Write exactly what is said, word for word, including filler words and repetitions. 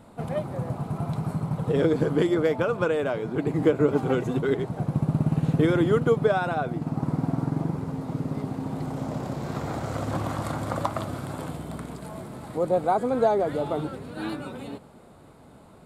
ये बेगी कहीं कल बरे रहा है शूटिंग कर रहा है थोड़ी जो ये वो यूट्यूब पे आ रहा है अभी वो रात में जाएगा क्या पानी